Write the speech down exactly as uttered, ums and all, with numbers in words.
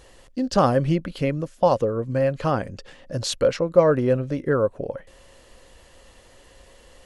In time, he became the father of mankind and special guardian of the Iroquois.